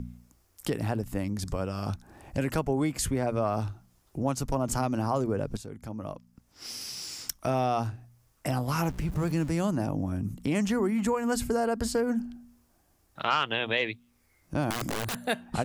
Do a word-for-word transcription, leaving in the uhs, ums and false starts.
getting ahead of things, but uh, in a couple weeks we have a Once Upon a Time in Hollywood episode coming up. Uh, and a lot of people are going to be on that one. Andrew, were you joining us for that episode? I don't know, maybe. All right. I